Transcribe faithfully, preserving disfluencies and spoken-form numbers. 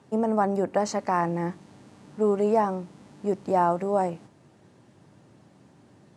นี่มันวันหยุดราชการนะรู้หรือยังหยุดยาวด้วย